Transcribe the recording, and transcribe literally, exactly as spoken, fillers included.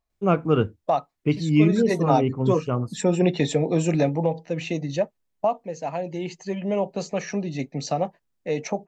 hakları. Bak Peki yirmi yıl psikoloji dedin sonra neyi abi. Dur, konuşacağımız? sözünü kesiyorum. Özür dilerim. Bu noktada bir şey diyeceğim. Bak mesela hani değiştirebilme noktasında şunu diyecektim sana. E, çok